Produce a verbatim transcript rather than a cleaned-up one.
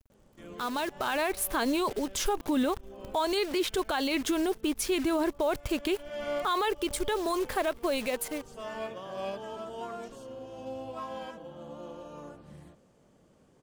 আমার পাড়ার স্থানীয় উৎসবগুলো অনির্দিষ্টকালের জন্য পিছিয়ে দেওয়ার পর থেকে আমার কিছুটা মন খারাপ হয়ে গেছে।